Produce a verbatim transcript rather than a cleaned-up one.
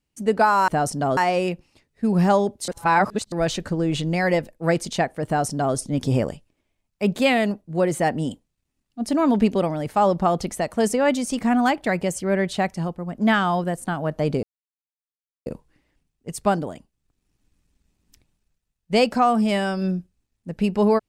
The guy, one thousand dollars, who helped fire the Russia collusion narrative, writes a check for one thousand dollars to Nikki Haley. Again, what does that mean? Well, to normal people who don't really follow politics that closely, oh, I just, he kind of liked her. I guess he wrote her a check to help her win. No, that's not what they do. It's bundling. They call him, the people who are